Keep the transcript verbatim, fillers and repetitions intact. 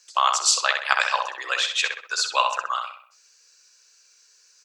responses so that I can have a healthy relationship with this wealth or money.